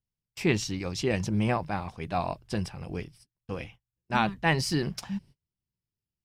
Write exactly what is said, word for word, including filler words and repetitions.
确实有些人是没有办法回到正常的位置，对。那但是